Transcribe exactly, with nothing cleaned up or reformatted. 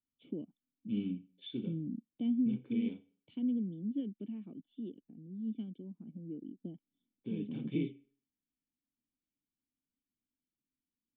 错。嗯，是的。嗯，但是那可以啊。他那个名字不太好记，反正印象中好像有一个。对，他可以。